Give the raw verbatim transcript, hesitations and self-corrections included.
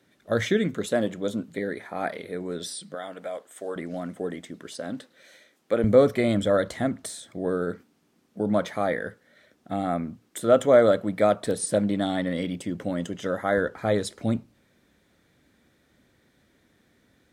Our shooting percentage wasn't very high. It was around about forty-one, forty-two percent. But in both games, our attempts were were much higher. Um, so that's why like we got to seventy-nine and eighty-two points, which are our higher highest point